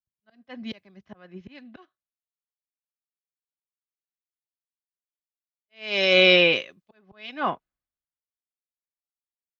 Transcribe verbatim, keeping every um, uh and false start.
No entendía qué me estaba diciendo. Eh, pues bueno